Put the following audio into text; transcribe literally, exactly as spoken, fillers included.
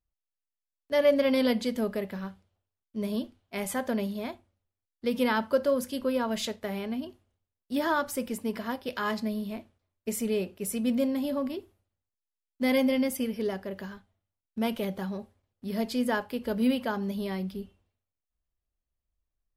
नरेंद्र ने लज्जित होकर कहा, नहीं, ऐसा तो नहीं है, लेकिन आपको तो उसकी कोई आवश्यकता है नहीं। यह आपसे किसने कहा कि आज नहीं है, इसीलिए किसी भी दिन नहीं होगी? नरेंद्र ने सिर हिलाकर कहा, मैं कहता हूं यह चीज आपके कभी भी काम नहीं आएगी।